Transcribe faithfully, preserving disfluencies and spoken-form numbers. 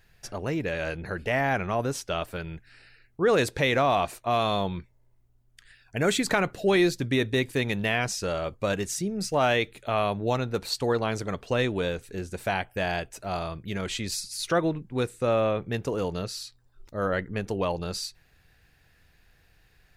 Aleida and her dad and all this stuff, and really has paid off. Um, I know she's kind of poised to be a big thing in NASA, but it seems like um, one of the storylines they're going to play with is the fact that, um, you know, she's struggled with uh, mental illness or uh, mental wellness.